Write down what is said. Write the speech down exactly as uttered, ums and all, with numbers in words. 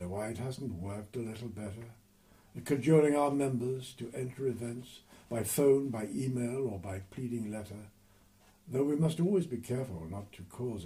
Why it hasn't worked a little better, cajoling our members to enter events by phone, by email, or by pleading letter, though we must always be careful not to cause